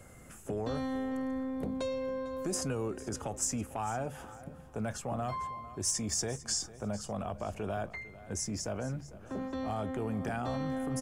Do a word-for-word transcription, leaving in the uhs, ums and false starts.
four. This note is called C five. The next one up is C six. The next one up after that is C seven. Uh, going down from